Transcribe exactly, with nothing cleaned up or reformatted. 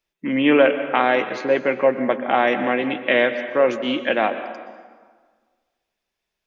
Mueller I, Slipper Cortenbach I, Marini F, Cross G et al.